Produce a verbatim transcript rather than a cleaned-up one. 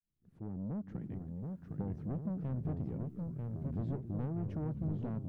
For more training, more training, both written and video, visit Larry Jordan dot